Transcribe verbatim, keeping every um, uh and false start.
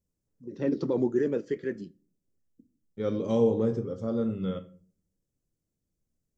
بتهيألي تبقى مجرمه الفكره دي. يلا اه والله تبقى فعلا